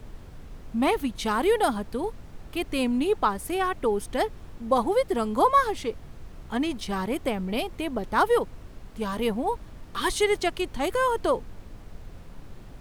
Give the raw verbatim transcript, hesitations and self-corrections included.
મેં વિચાર્યું ન હતું કે તેમની પાસે આ ટોસ્ટર બહુવિધ રંગોમાં હશે અને જ્યારે તેમણે તે બતાવ્યું ત્યારે હું આશ્ચર્યચકિત થઈ ગયો હતો.